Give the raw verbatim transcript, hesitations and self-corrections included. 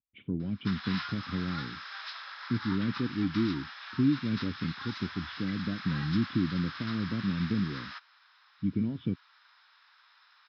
for watching ThinkTech Hawaii. If you like what we do, please like us and click the subscribe button on YouTube and the follow button on Vimeo. You can also